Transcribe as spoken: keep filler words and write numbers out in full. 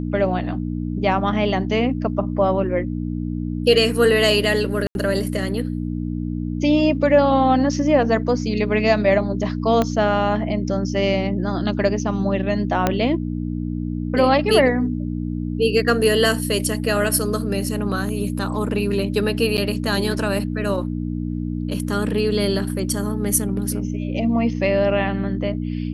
Pero bueno, ya más adelante capaz pueda volver. ¿Quieres volver a ir al Work and Travel este año? Sí, pero no sé si va a ser posible porque cambiaron muchas cosas, entonces no, no creo que sea muy rentable. Pero Sí, hay que vi, ver. vi que cambió las fechas, que ahora son dos meses nomás y está horrible. Yo me quería ir este año otra vez, pero está horrible las fechas, dos meses nomás Sí, son. sí, es muy feo realmente.